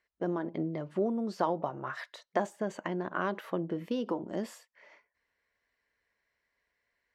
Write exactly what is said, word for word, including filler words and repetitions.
wenn man in der Wohnung sauber macht, dass das eine Art von Bewegung ist,